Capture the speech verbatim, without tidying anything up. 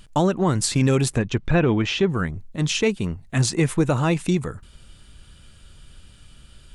All at once he noticed that Geppetto was shivering and shaking as if with a high fever.